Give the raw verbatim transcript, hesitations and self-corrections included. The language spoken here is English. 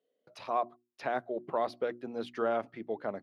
top tackle prospect in this draft. People kind of